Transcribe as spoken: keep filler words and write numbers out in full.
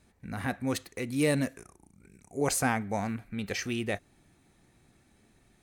Na hát most egy ilyen országban, mint a svédek,